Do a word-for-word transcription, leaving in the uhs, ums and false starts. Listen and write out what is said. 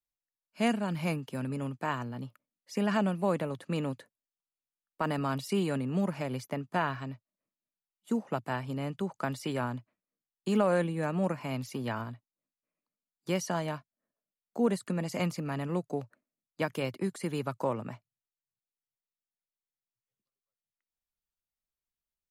Herran henki on minun päälläni, sillä hän on voidellut minut, panemaan Sionin murheellisten päähän, juhlapäähineen tuhkan sijaan, iloöljyä murheen sijaan. Jesaja, kuudeskymmenesensimmäinen luku, jakeet yksi kolme.